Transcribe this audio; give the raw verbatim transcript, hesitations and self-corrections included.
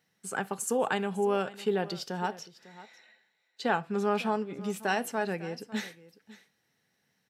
das einfach so eine hohe so eine Fehlerdichte hohe hat. Fehlerdichte hat. Tja, müssen wir mal schauen, wie es da jetzt weitergeht.